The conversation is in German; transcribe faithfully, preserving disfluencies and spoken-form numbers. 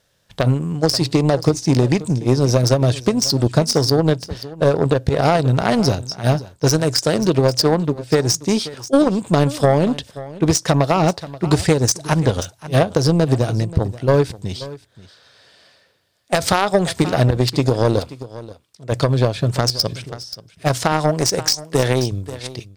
Dann muss ich dem mal kurz die Leviten lesen und sagen, sag mal, spinnst du, du kannst doch so nicht äh, unter P A in den Einsatz. Ja? Das sind Extremsituationen, du gefährdest dich und, mein Freund, du bist Kamerad, du gefährdest andere. Ja? Da sind wir wieder an dem Punkt, läuft nicht. Erfahrung spielt eine wichtige Rolle. Und da komme ich auch schon fast zum Schluss. Erfahrung ist extrem wichtig.